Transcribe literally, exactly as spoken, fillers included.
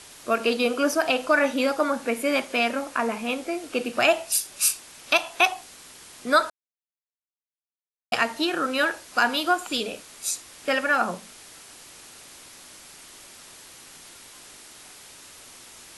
Porque yo incluso he corregido como especie de perro a la gente, que tipo, eh, eh, eh, no. Aquí, reunión, amigos, cine. Teléfono abajo.